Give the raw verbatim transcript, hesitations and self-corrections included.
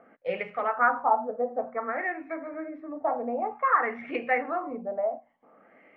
Eles colocam as fotos da pessoa, porque a maioria das pessoas a gente não sabe nem a cara de quem tá envolvida, né?